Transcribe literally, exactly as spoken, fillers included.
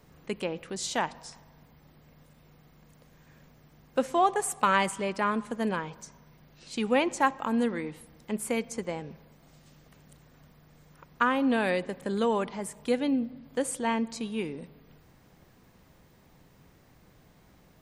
The gate was shut. Before the spies lay down for the night, she went up on the roof and said to them, "I know that the Lord has given this land to you,